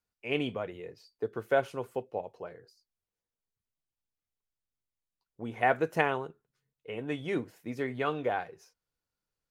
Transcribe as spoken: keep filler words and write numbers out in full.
Anybody is. They're professional football players. We have the talent and the youth. These are young guys.